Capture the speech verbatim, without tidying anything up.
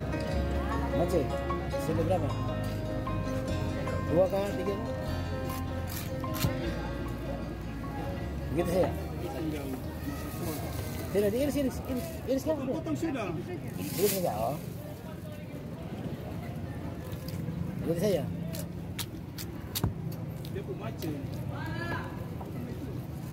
Aceh, sini berapa? Dua kah? Tiga kah? Begitu saya? Sini, iris, iris, iris, iris kan? Potong sudah. Iris enggak? Oh. Begitu saya? Dia pun macam.